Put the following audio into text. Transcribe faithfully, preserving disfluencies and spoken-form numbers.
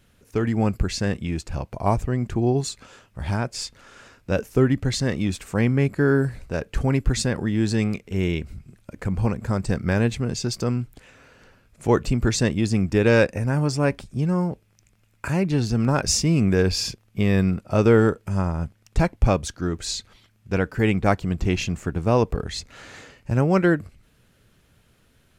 thirty-one percent used help authoring tools or hats, that thirty percent used FrameMaker, that twenty percent were using a component content management system, fourteen percent using D I T A, and I was like, you know, I just am not seeing this in other uh, tech pubs groups that are creating documentation for developers. And I wondered,